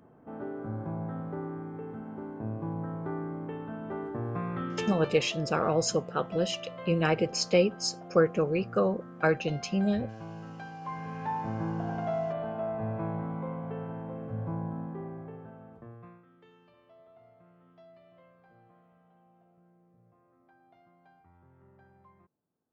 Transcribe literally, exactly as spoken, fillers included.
Original editions are also published United States, Puerto Rico, Argentina,